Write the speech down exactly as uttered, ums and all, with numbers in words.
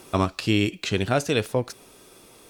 כי כשנכנסתי לפוקס,